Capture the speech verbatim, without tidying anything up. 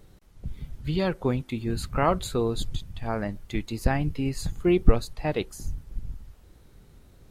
We are going to use crowdsourced talent to design these free prosthetics.